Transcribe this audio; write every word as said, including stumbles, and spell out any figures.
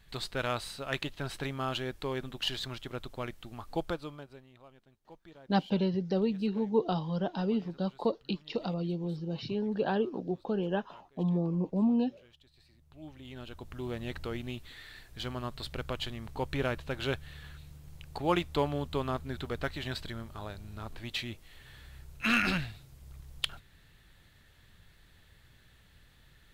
To teraz, aj keď ten stream má, že je to jednoduchšie, že si môžete brať tú kvalitu, má kopec obmedzení, hlavne ten copyright. Na perezida w'igihugu ahora abivuga ko icyo abayobozi bashinzwe ari ugukorera umuntu umwe. Ešte ste si plúvli ináč ako plúve niekto iný, že má na to s prepačením copyright, takže kvôli tomu to na YouTube taktiež nestreamujem, ale na Twitchi.